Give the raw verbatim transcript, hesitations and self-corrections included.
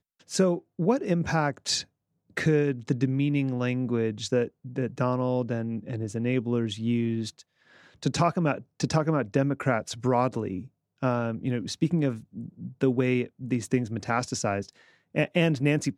So what impact could the demeaning language that that Donald and, and his enablers used to talk about to talk about Democrats broadly, um, you know, speaking of the way these things metastasized, and, and Nancy